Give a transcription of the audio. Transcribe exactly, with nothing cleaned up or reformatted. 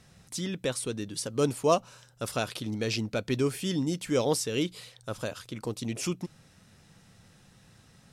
Till, persuadé de sa bonne foi, un frère qu'il n'imagine pas pédophile ni tueur en série, un frère qu'il continue de soutenir.